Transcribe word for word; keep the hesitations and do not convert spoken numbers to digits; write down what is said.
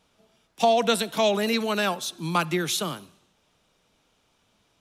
Paul doesn't call anyone else my dear son.